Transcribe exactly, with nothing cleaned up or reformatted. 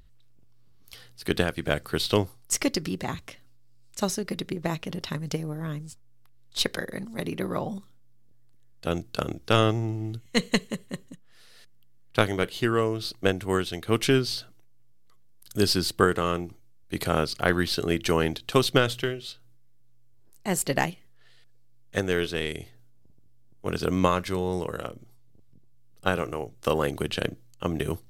It's good to have you back, Crystal. It's good to be back. It's also good to be back at a time of day where I'm chipper and ready to roll. Dun, dun, dun. Talking about heroes, mentors, and coaches. This is spurred on because I recently joined Toastmasters. As did I. And there's a, what is it, a module or a, I don't know the language, I'm, I'm new.